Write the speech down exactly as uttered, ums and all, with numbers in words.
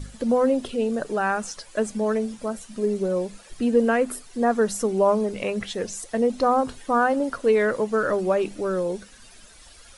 The morning came at last, as mornings blessedly will be the nights never so long and anxious, and it dawned fine and clear over a white world.